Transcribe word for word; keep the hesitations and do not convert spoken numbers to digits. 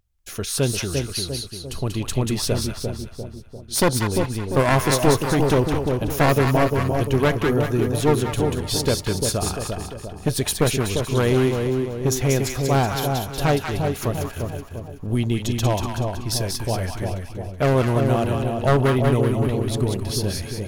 For centuries, twenty twenty-seven. Suddenly, her office door creaked open, and Father Martin, the director of the observatory, stepped inside. His expression was grave, his hands clasped tightly in front of him. "We need to talk," he said quietly. Eleanor nodded, already knowing what he was going to say.